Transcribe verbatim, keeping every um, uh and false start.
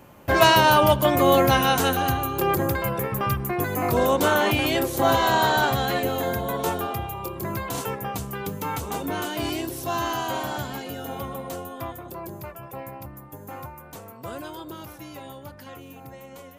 La wakongora koma imfayo koma imfayo mwana wa mafia wakalime